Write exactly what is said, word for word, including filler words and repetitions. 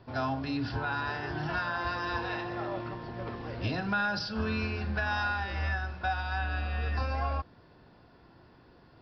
Gonna be flying high in my sweet by and by.